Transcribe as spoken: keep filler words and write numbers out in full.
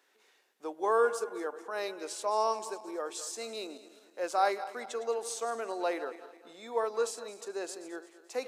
The words that we are praying, the songs that we are singing, as I preach a little sermon later, you are listening to this and you're taking